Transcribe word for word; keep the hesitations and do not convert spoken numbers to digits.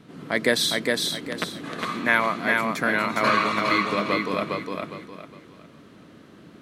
I guess, I guess, I guess, now I can turn out how I want to be, blah, blah, blah, blah, blah, blah, blah.